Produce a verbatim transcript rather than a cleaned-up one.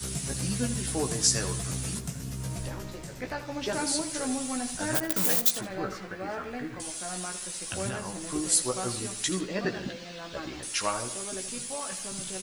But even before they sailed from ¿Qué tal? ¿Cómo están? Muy, pero muy buenas tardes. Me agrada saludarle, como cada martes y jueves en este espacio, con la ley en la mano. Todo el equipo estamos ya